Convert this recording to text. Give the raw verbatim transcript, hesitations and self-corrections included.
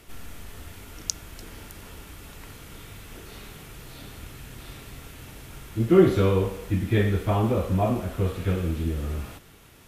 In doing so, he became the founder of modern acoustical engineering.